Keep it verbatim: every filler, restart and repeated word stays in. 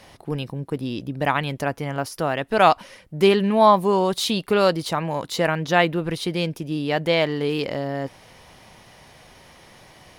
alcuni comunque di, di brani entrati nella storia, però del nuovo ciclo, diciamo, c'erano già i due precedenti di Adele, eh,